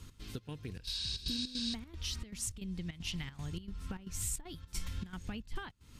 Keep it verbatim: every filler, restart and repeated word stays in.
the bumpiness. You match their skin dimensionality by sight, not by touch.